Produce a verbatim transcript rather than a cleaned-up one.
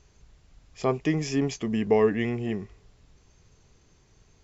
something seems to be bothering him